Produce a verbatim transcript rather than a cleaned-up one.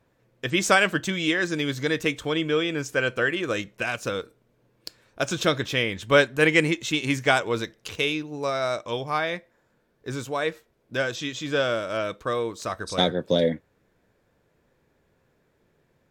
If he signed him for two years and he was going to take twenty million instead of thirty, like that's a that's a chunk of change. But then again, he she, he's got was it Kayla Ohai is his wife? Uh, she she's a, a pro soccer player. Soccer player.